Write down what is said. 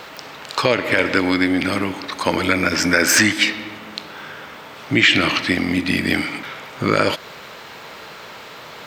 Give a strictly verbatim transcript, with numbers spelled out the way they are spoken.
کار کرده بودیم، اینها رو کاملا از نزدیک میشناختیم، میدیدیم و